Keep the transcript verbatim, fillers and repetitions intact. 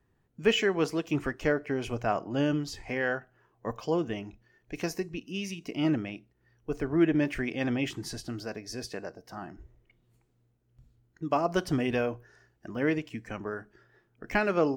Vischer was looking for characters without limbs, hair, or clothing because they'd be easy to animate with the rudimentary animation systems that existed at the time. Bob the Tomato and Larry the Cucumber were kind of a